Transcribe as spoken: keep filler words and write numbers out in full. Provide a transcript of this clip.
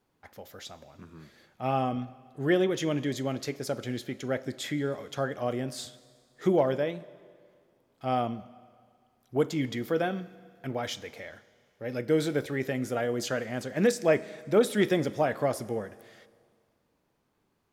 impactful for someone. Mm-hmm. Um, really what you want to do is you want to take this opportunity to speak directly to your target audience. Who are they? Um, what do you do for them? And why should they care? Right? Like those are the three things that I always try to answer. And this, like, those three things apply across the board.